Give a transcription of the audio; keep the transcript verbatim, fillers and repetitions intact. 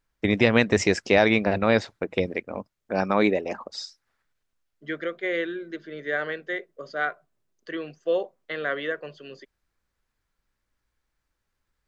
Definitivamente, si es que alguien ganó eso, fue Kendrick, ¿no? Ganó y de lejos. Yo creo que él definitivamente, o sea, triunfó en la vida con su música.